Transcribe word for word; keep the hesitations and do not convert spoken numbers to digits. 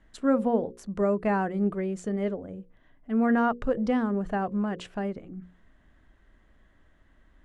Revolts broke out in Greece and Italy, and were not put down without much fighting.